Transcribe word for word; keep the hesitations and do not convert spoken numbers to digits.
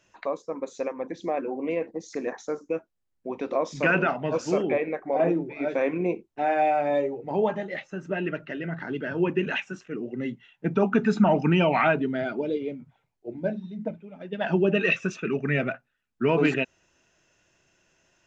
اصلا، بس لما تسمع الاغنيه تحس الاحساس ده وتتاثر جدع وتتاثر مظبوط. كانك مريت ايوه بيه، ايوه فاهمني؟ ايوه، ما هو ده الاحساس بقى اللي بكلمك عليه بقى، هو ده الاحساس في الاغنيه. انت ممكن تسمع اغنيه وعادي ما ولا يهم، امال اللي انت بتقول عليه ده بقى هو ده الاحساس في الاغنيه بقى اللي هو بيغني.